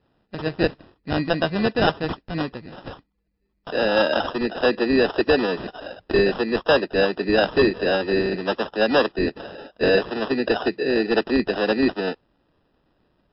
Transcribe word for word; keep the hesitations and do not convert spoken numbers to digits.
Entonces, la implantación de peajes en autopista. Secretaría Secretaria del Estado, que la autoridad cívica de la Costa del Norte, son las únicas gratuitas ahora mismo.